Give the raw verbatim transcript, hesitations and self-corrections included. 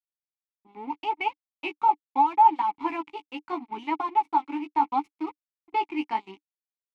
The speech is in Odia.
ମୁଁ ଏବେ ଏକ ବଡ଼ ଲାଭ ରଖି ଏକ ମୂଲ୍ୟବାନ ସଂଗୃହୀତ ବସ୍ତୁ ବିକ୍ରି କଲି।